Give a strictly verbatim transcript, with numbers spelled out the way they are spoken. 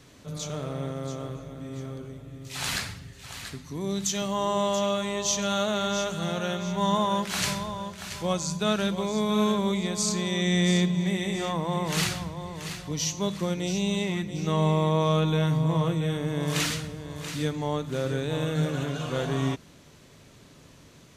تو کوچه های شهر ما باز داره بوی سیب میاد، گوش بکنید ناله های یه مادر غریب.